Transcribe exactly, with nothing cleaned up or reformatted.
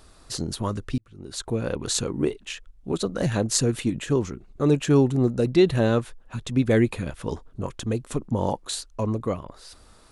reasons why the people in the square were so rich was that they had so few children, and the children that they did have had to be very careful not to make footmarks on the grass.